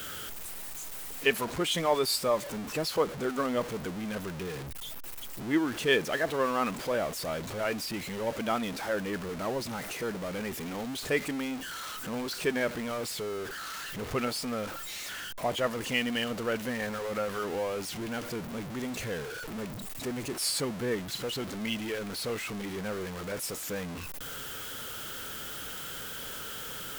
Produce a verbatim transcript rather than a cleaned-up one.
if we're pushing all this stuff, then guess what they're growing up with that we never did. We were kids. I got to run around and play outside, play hide and seek, and go up and down the entire neighborhood. And I was not cared about anything. No one was taking me. No one was kidnapping us or, you know, putting us in the watch out for the candy man with the red van or whatever it was. We didn't have to, like, we didn't care. Like, they make it so big, especially with the media and the social media and everything, where that's the thing.